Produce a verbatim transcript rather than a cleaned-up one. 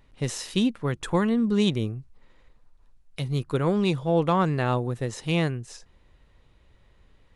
His feet were torn and bleeding, and he could only hold on now with his hands.